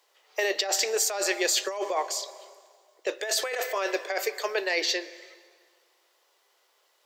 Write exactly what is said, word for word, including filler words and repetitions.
and adjusting the size of your scroll box. The best way to find the perfect combination